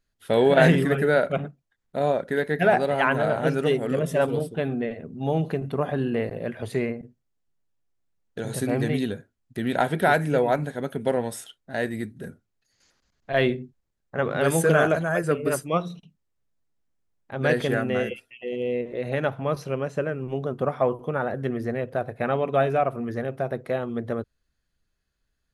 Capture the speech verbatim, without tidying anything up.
فهو يعني كده ايوه ايوه كده. فاهم. اه كده كده لا لا، كحضارة هن... يعني انا هنروح قصدي اللي مثلا الأقصر وأسوان. ممكن ممكن تروح ال- الحسين. انت الحسين فاهمني؟ جميلة. جميل على فكرة، عادي لو الحسين. عندك أماكن بره مصر عادي جدا. ايوه. انا انا بس ممكن اقول أنا لك أنا عايز اماكن هنا في أتبسط. مصر. ماشي يا اماكن عم آه، عادي. آه، هنا في مصر مثلا ممكن تروحها وتكون على قد الميزانيه بتاعتك. يعني انا برضو عايز اعرف الميزانيه بتاعتك كام انت.